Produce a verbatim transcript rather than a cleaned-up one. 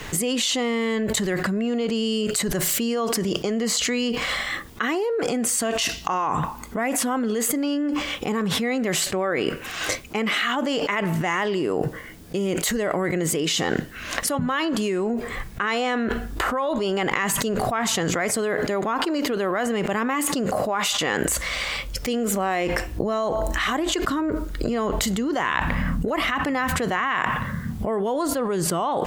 organization, to their community, to the field, to the industry. I am in such awe, right? So I'm listening and I'm hearing their story and how they add value to their organization. So mind you, I am probing and asking questions, right? So they're they're walking me through their resume, but I'm asking questions. Things like, well, how did you come, you know, to do that? What happened after that? Or what was the result?